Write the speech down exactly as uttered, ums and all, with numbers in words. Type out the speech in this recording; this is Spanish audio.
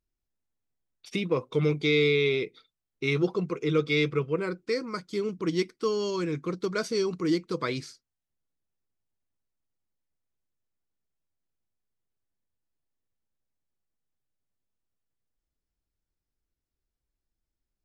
Sí, pues como que eh, busca un pro- eh, lo que propone Arte, más que un proyecto en el corto plazo, es un proyecto país.